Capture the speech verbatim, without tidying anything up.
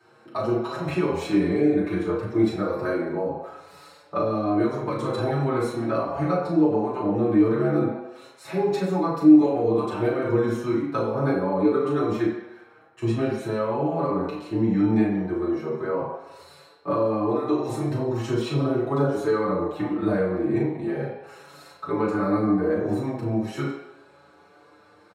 아주 큰 피해 없이 이렇게 저 태풍이 지나가서 다행이고, 아, 외국 봤죠. 장염 걸렸습니다. 회 같은 거 먹은 적 없는데 여름에는 생채소 같은 거 먹어도 장염에 걸릴 수 있다고 하네요. 여름철 음식 조심해주세요 라고 이렇게 김윤래님도 보내주셨고요. 어, 오늘도 웃음 덩크쇼 시원하게 꽂아주세요 라고 김라영님, 예, 그런 말 잘 안 하는데 웃음 덩크쇼